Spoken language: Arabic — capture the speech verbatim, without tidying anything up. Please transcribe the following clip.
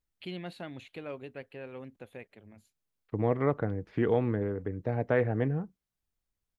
احكي لي مثلا مشكلة واجهتك كده لو انت فاكر مثلا. في مرة كانت في أم بنتها تايهة منها،